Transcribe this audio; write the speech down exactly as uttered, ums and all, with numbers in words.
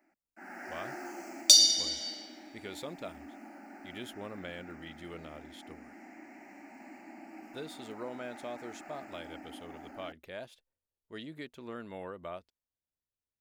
Why? Well, because sometimes you just want a man to read you a naughty story. This is a Romance Author Spotlight episode of the podcast, where you get to learn more about